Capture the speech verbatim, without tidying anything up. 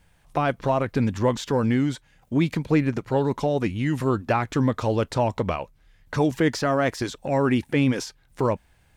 Five product in the drugstore news, we completed the protocol that you've heard Doctor McCullough talk about. Cofix R X is already famous for a